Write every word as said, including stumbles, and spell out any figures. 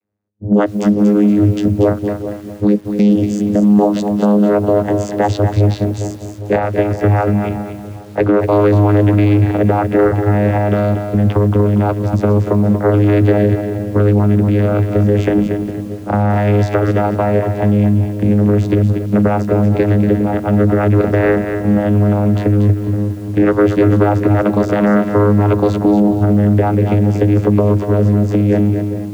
What to do you to work with these, the most vulnerable and special patients? Yeah, thanks for having me. I grew up always wanted to be a doctor. I had a mentor growing up, so from an early age I really wanted to be a physician. I started out by attending the University of Nebraska-Lincoln and did my undergraduate there, and then went on to the University of Nebraska Medical Center for medical school, and then down to Kansas City for both residency and